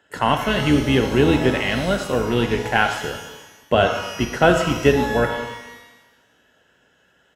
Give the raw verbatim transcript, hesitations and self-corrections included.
confident he would be a really good analyst or a really good caster. But because he didn't work